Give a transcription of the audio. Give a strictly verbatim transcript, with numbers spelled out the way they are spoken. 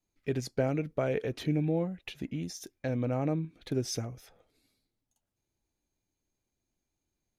It is bounded by Ettumanoor to the east and Manannam to the south.